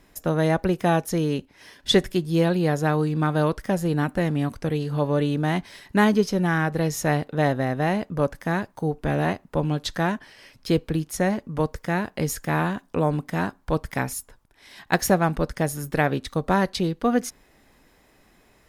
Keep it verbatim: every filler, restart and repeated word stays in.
podcastovej aplikácii. Všetky diely a zaujímavé odkazy na témy, o ktorých hovoríme, nájdete na adrese w w w bodka kúpele pomlčka teplice bodka es ká lomka podcast. Ak sa vám podcast Zdravíčko páči, povedzte